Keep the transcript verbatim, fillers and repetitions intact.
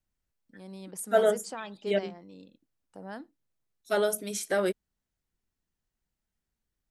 يعني بس ما خلاص يزيدش عن كده يلا. يعني. تمام. خلاص ماشي طيب.